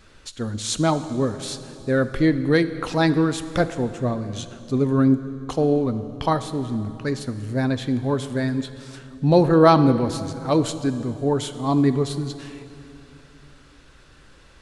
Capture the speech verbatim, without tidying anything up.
and smelt worse. There appeared great clangorous petrol trolleys delivering coal and parcels in the place of vanishing horse vans. Motor omnibuses ousted the horse omnibuses